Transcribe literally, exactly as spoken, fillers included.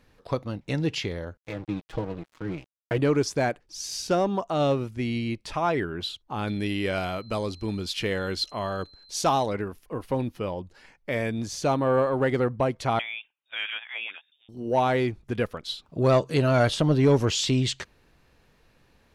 equipment in the chair and be totally free. I noticed that some of the tires on the uh, Bellas Boomas chairs are solid or, or foam-filled, and some are a regular bike tire. Why the difference? Well, in uh, some of the overseas